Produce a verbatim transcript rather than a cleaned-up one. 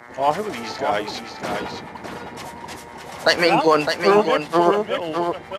Oh, who are these guys? These guys. Take me in one, take me in one.